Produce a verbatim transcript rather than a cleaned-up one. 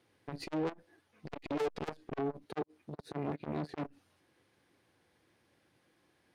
convencida de que la otra es producto de su imaginación.